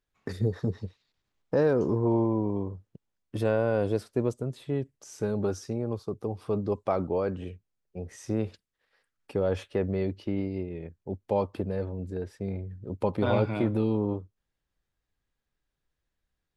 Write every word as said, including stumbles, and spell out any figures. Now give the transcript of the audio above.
É, o... já, já escutei bastante samba, assim, eu não sou tão fã do pagode em si, que eu acho que é meio que o pop, né, vamos dizer assim, o pop rock Aham. do,